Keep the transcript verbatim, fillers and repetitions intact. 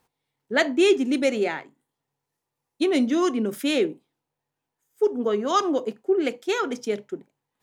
Laddeji Liberia ina njooɗi no feewi, fuɗgo yoɗgo e kulle kewɗe certuɗe.